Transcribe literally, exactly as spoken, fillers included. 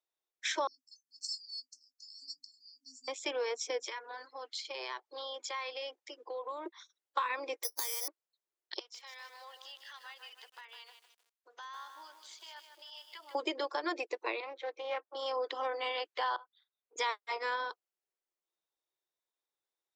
বিজনেসই রয়েছে। যেমন হচ্ছে আপনি চাইলে একটি গরুর ফার্ম দিতে পারেন। এছাড়া মুরগির খামার দিতে পারেন। বা হচ্ছে আপনি একটা মুদি দোকানও দিতে পারেন যদি আপনি ও ধরনের একটা জায়গা